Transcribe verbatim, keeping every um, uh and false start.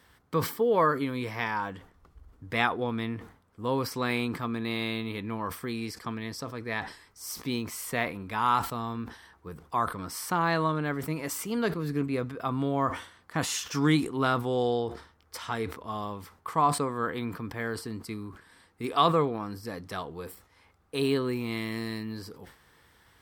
before, you know, you had Batwoman, Lois Lane coming in, you had Nora Freeze coming in, stuff like that, being set in Gotham with Arkham Asylum and everything. It seemed like it was going to be a, a more kind of street level type of crossover in comparison to the other ones that dealt with aliens,